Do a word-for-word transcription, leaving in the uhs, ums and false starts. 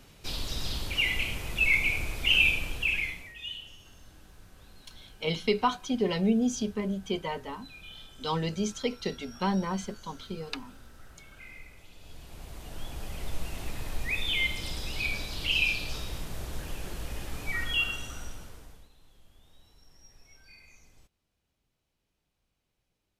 Elle fait partie de la municipalité d'Ada, dans le district du Banat septentrional.